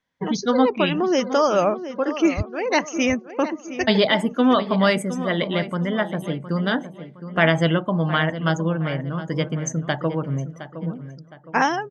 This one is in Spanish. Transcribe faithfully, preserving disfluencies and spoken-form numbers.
Nosotros le ponemos de todo, porque no era así entonces. Oye, así como, como dices, o sea, le, le ponen las aceitunas para hacerlo como más, más gourmet, ¿no? Entonces ya tienes un taco gourmet. Ah,